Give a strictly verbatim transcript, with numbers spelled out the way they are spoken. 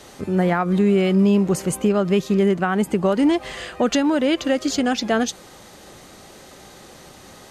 najavljuje Nimbus festival dve hiljade dvanaeste. godine. O čemu je reč, reći će naši današnji